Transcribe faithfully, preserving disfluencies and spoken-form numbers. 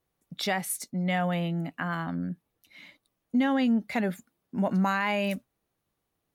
just knowing, um, knowing kind of what my